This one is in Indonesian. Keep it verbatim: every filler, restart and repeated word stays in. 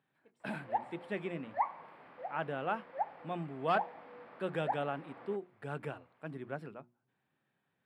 Jadi tipsnya gini nih, adalah membuat kegagalan itu gagal, kan jadi berhasil toh?